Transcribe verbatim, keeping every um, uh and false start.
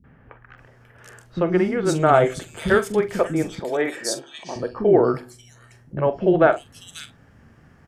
So I'm going to use a knife to carefully cut the insulation on the cord, and I'll pull that